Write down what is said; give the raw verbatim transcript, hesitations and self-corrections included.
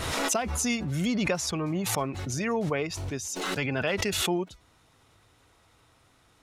zeigt sie, wie die Gastronomie von Zero Waste bis Regenerative Food